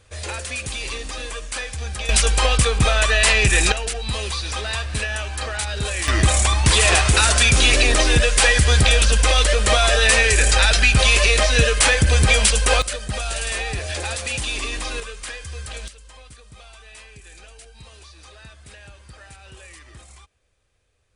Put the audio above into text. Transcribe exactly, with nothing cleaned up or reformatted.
I be getting to the paper, gives a fuck about a hater. No emotions, laugh now, cry later. Yeah, I be getting to the paper, gives a fuck about a hater. I be getting to the paper, gives a fuck about a hater. I be getting to the paper, gives a fuck about a hater. No emotions, laugh now, cry later.